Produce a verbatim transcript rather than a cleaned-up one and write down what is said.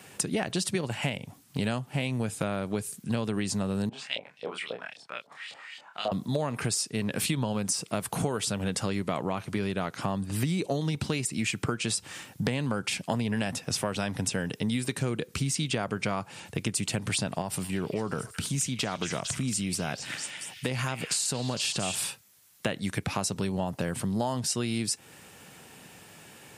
to, yeah, just to be able to hang, you know, hang with, uh, with no other reason other than just hanging. It was really nice. But um, more on Chris in a few moments. Of course, I'm going to tell you about rockabilia dot com, the only place that you should purchase band merch on the internet, as far as I'm concerned, and use the code P C Jabberjaw that gets you ten percent off of your order. P C Jabberjaw, please use that. They have so much stuff that you could possibly want there, from long sleeves